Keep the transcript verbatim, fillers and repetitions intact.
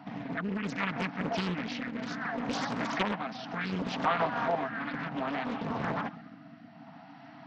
Everybody's got a different team issues. This is a bit of a strange Final Four, not a good one anyway.